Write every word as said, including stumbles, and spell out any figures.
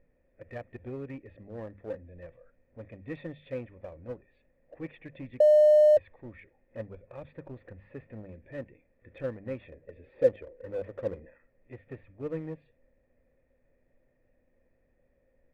Adaptability is more important than ever. When conditions change without notice, quick strategic is crucial. And with obstacles consistently impending, determination is essential in overcoming them. It's this willingness